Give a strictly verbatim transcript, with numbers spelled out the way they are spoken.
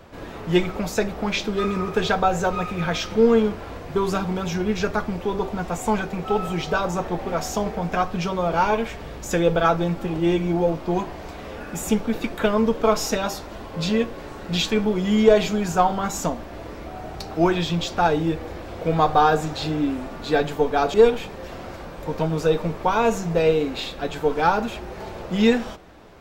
E ele consegue construir a minuta já baseado naquele rascunho, ver os argumentos jurídicos, já está com toda a documentação, já tem todos os dados, a procuração, o contrato de honorários celebrado entre ele e o autor, e simplificando o processo de distribuir e ajuizar uma ação. Hoje a gente está aí com uma base de, de advogados, contamos aí com quase dez advogados, e